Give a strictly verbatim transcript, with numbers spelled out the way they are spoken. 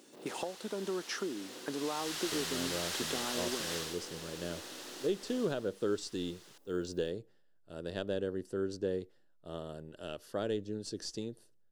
He halted under a tree and allowed the rhythm to die away. They're listening right now. They too have a Thirsty Thursday. Uh, they have that every Thursday. On uh, Friday, June sixteenth,